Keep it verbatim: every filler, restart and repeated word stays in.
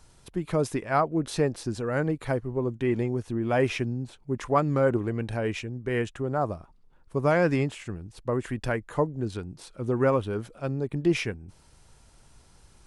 It's because the outward senses are only capable of dealing with the relations which one mode of limitation bears to another, for they are the instruments by which we take cognizance of the relative and the condition.